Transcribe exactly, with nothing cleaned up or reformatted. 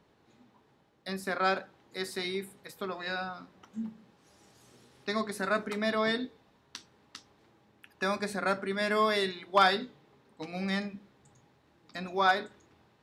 en cerrar ese if. Esto lo voy a... Tengo que cerrar primero el... Tengo que cerrar primero el while con un end, end while.